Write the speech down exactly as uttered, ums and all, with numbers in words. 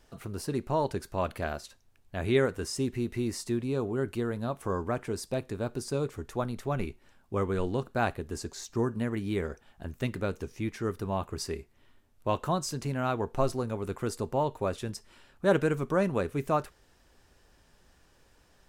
from the City Politics Podcast. Now here at the C P P studio, we're gearing up for a retrospective episode for twenty twenty, where we'll look back at this extraordinary year and think about the future of democracy. While Constantine and I were puzzling over the crystal ball questions, we had a bit of a brainwave. We thought,